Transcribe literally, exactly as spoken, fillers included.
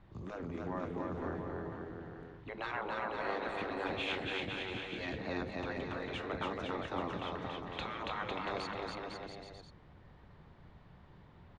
Lovely word, word, word, word. You're not a real man if you're not sure yet have three degrees from an outside.